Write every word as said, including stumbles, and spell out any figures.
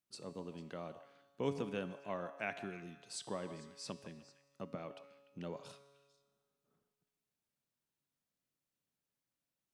of the living God. Both of them are accurately describing something about Noach.